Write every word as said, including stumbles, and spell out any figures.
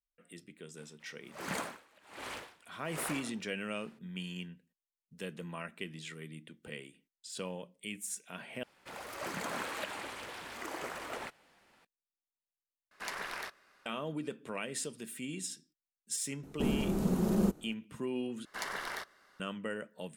is because there's a trade. High fees in general mean that the market is ready to pay. So it's a hell. Now with the price of the fees simply improves the number of